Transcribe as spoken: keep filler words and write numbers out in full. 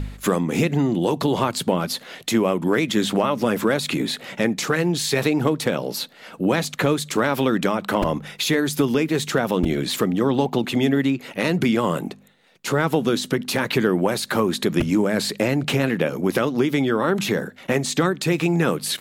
From hidden local hotspots to outrageous wildlife rescues and trend-setting hotels, West Coast Traveler dot com shares the latest travel news from your local community and beyond. Travel the spectacular west coast of the U S and Canada without leaving your armchair and start taking notes